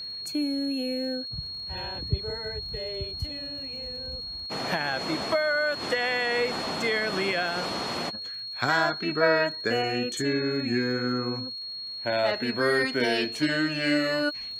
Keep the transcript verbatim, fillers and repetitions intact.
to you. Happy birthday to you. Happy birthday, dear Leah. Happy birthday to you. Happy birthday to you.